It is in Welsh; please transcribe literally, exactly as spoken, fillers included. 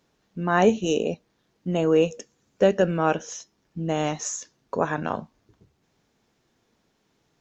Mae hi newid dy gymorth nes gwahanol.